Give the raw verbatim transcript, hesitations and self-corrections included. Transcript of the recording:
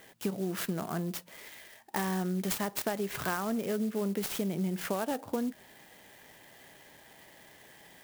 gerufen. Und ähm, das hat zwar die Frauen irgendwo ein bisschen in den Vordergrund